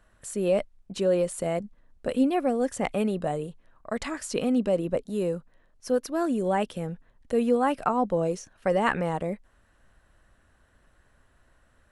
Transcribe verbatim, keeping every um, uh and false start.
"See it," Julius said, "but he never looks at anybody, or talks to anybody but you, so it's well you like him, though you like all boys, for that matter."